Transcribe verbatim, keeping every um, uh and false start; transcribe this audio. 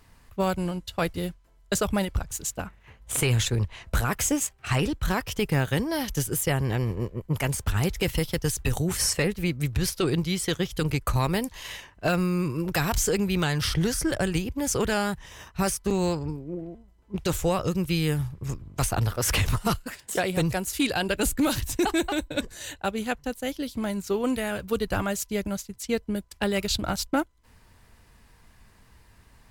geworden und heute ist auch meine Praxis da. Sehr schön. Praxis, Heilpraktikerin, das ist ja ein, ein, ein ganz breit gefächertes Berufsfeld. Wie, wie bist du in diese Richtung gekommen? Ähm, gab es irgendwie mal ein Schlüsselerlebnis oder hast du davor irgendwie was anderes gemacht? Ja, ich habe ganz viel anderes gemacht. Aber ich habe tatsächlich, meinen Sohn, der wurde damals diagnostiziert mit allergischem Asthma.